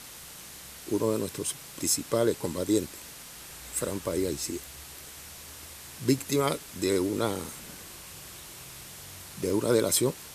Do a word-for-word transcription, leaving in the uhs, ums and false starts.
uno de nuestros principales combatientes, Fran Pais García, víctima de una, de una delación